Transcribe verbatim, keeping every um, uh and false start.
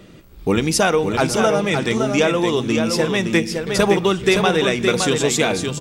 Polemizaron, Polemizaron alternadamente en un diálogo donde inicialmente se abordó el tema de la inversión social.